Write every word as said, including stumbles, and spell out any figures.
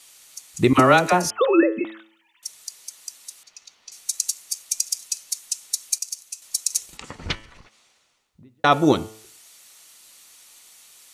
The maracas. The jabon.